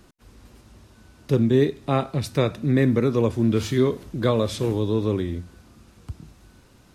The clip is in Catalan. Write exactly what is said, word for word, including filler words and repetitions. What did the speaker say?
També ha estat membre de la Fundació Gala-Salvador Dalí.